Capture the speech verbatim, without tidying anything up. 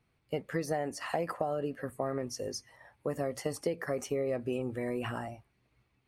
It presents high-quality performances, with artistic criteria being very high.